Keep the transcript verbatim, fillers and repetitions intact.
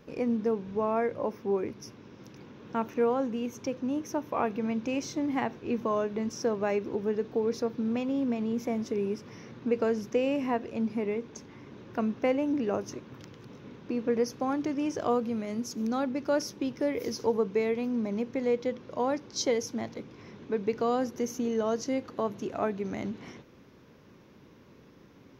in the war of words. After all, these techniques of argumentation have evolved and survived over the course of many, many centuries because they have inherent, compelling logic. People respond to these arguments not because speaker is overbearing, manipulated, or charismatic, but because they see logic of the argument.